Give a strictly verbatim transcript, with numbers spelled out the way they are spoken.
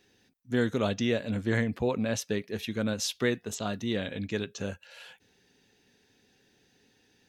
very good idea and a very important aspect if you're going to spread this idea and get it to